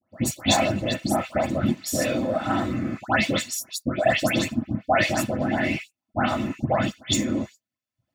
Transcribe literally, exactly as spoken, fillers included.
Now it's not a problem. So, um, I was, actually, for example, when I um, want to